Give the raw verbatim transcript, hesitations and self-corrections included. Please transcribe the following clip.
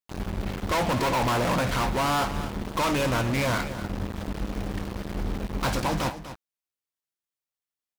ก็ผลตรวจออกมาแล้วนะครับว่าก้อนเนื้อนั้นเนี่ยอาจจะต้องตัด